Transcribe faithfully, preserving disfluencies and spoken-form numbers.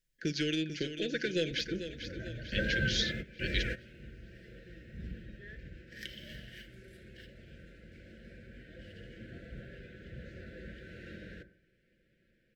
Michael Jordan çok fazla kazanmıştı. En çok süre.